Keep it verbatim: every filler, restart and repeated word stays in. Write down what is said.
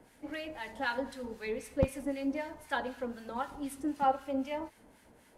Great. I traveled to various places in India, starting from the northeastern part of India,